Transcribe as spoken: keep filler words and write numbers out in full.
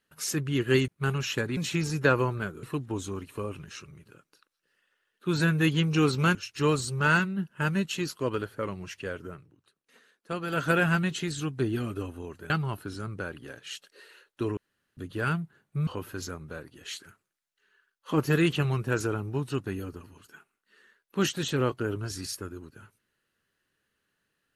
رقص بی‌قید من و شریف چیزی دوام نداد و بزرگوار نشون میداد. تو زندگیم جز من جز من همه چیز قابل فراموش کردن بود. تا بالاخره همه چیز رو به یاد آوردم. حافظم برگشت. درست بگم حافظم برگشتم. خاطره‌ای که منتظرم بود رو به یاد آوردم. پشت چراغ قرمز ایستاده بودم.